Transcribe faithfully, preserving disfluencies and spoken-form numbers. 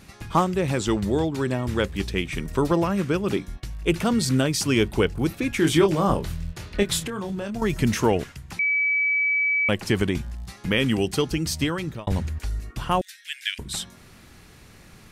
Honda has a world-renowned reputation for reliability. It comes nicely equipped with features you'll love: external memory control, activity, manual tilting steering column, power windows,